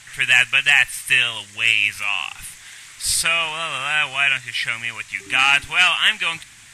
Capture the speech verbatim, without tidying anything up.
for that, but that's still ways off. So, uh, why don't you show me what you got? Well, I'm going to